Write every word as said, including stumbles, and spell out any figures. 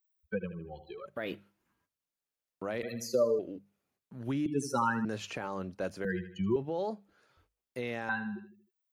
fit and we won't do it. Right. Right. And so we designed this challenge that's very doable. And